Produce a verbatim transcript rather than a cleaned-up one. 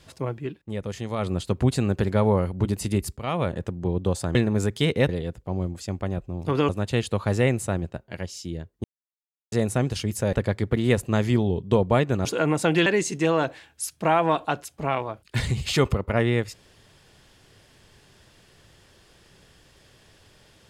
автомобиль. Нет, очень важно, что Путин на переговорах будет сидеть справа, это было до саммита. На языке это, это, по-моему, всем понятно, ну, означает, что хозяин саммита — Россия. Хозяин саммита — Швейцария. Это как и приезд на виллу до Байдена. А на самом деле Россия сидела справа от справа. Еще про правее.